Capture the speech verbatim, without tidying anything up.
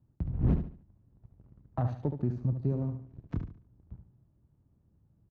А что ты смотрела?